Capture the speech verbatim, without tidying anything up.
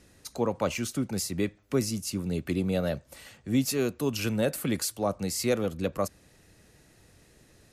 скоро почувствует на себе позитивные перемены. Ведь тот же Netflix, платный сервер для просмотра